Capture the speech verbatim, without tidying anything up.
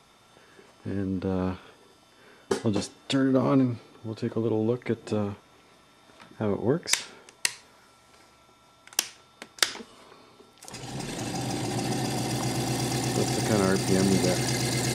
and uh, I'll just turn it on and we'll take a little look at uh, how it works. That's the kind of R P M we get.